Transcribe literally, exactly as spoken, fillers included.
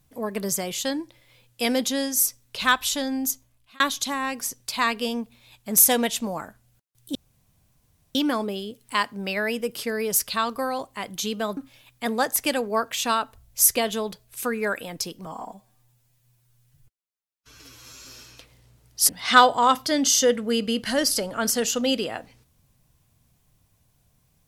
organization, images, captions, hashtags, tagging, and so much more. E- email me at marythecuriouscowgirl at gmail, and let's get a workshop scheduled for your antique mall. So how often should we be posting on social media?